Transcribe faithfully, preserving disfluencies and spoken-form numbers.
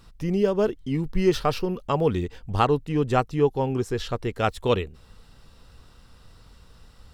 তিনি আবার ইউপিএ শাসন আমলে ভারতীয় জাতীয় কংগ্রেসের সাথে কাজ করেন।